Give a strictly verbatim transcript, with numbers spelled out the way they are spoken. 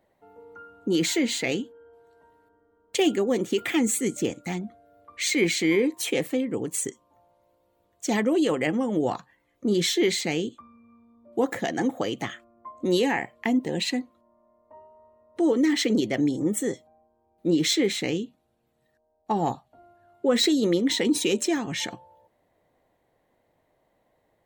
你是谁？这个问题看似简单，事实却非如此。假如有人问我你是谁，我可能回答尼尔·安德森。不，那是你的名字。你是谁？哦，我是一名神学教授。